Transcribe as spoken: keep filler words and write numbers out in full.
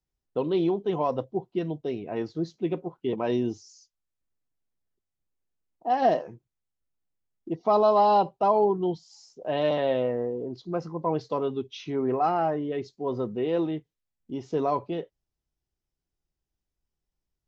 Então nenhum tem roda. Por que não tem? Aí eles não explicam por quê, mas. É, e fala lá, tal, nos, é, eles começam a contar uma história do tio e lá, e a esposa dele, e sei lá o quê.